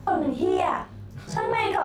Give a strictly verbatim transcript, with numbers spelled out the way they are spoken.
คนหนึ่งเฮียช่างแม่งเถอะ